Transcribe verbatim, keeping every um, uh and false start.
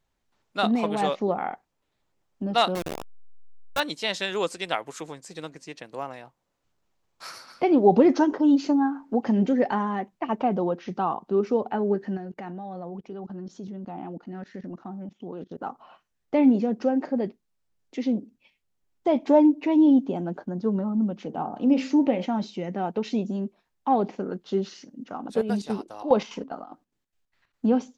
那内外妇儿，那那那你健身，如果自己哪儿不舒服，你自己就能给自己诊断了呀。但你我不是专科医生啊，我可能就是啊、呃、大概的我知道，比如说哎我可能感冒了，我觉得我可能细菌感染，我肯定要吃什么抗生素，我就知道。但是你像专科的，就是再专专业一点的，可能就没有那么知道了，因为书本上学的都是已经 out 了知识，你知道吗？都真的已经是假的？过时的了。你要